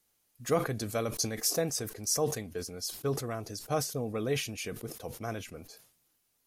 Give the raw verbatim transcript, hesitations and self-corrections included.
Drucker developed an extensive consulting business built around his personal relationship with top management.